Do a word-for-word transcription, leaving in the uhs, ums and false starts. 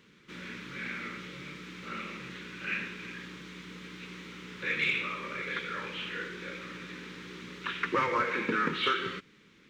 They mean well, but I guess they're all scared to death. Well, I think they're uncertain.